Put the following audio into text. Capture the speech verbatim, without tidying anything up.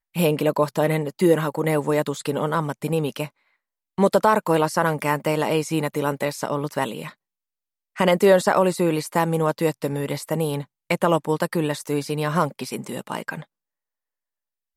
Henkilökohtainen työnhakuneuvoja tuskin on ammattinimike, mutta tarkoilla sanankäänteillä ei siinä tilanteessa ollut väliä. Hänen työnsä oli syyllistää minua työttömyydestä niin, että lopulta kyllästyisin ja hankkisin työpaikan.